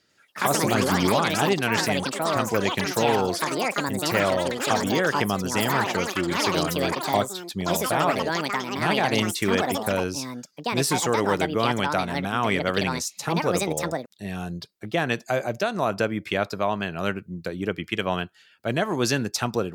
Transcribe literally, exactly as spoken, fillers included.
Customize the U I. And I didn't understand templated controls until Javier came on the Xamarin Show a few weeks ago and really talked to me all about it. And I got into it because this is sort of where they're going with .dot net Maui, of everything is templatable. And again, it, I, I've done a lot of W P F development and other U W P development, but I never was in the templated